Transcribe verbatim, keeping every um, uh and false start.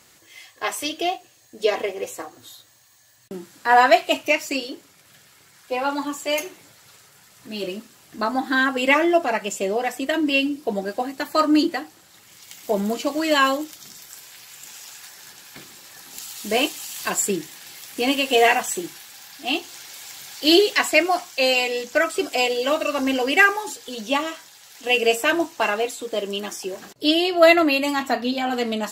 Así que ya regresamos. A la vez que esté así, ¿qué vamos a hacer? Miren, vamos a virarlo para que se dore así también, como que coge esta formita, con mucho cuidado. ¿Ven? Así. Tiene que quedar así, ¿eh? Y hacemos el próximo, el otro también lo viramos y ya regresamos para ver su terminación. Y bueno, miren, hasta aquí ya la terminación.